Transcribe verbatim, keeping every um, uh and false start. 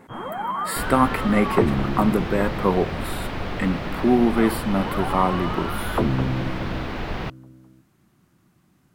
Stark naked on the bare poles, in puris naturalibus.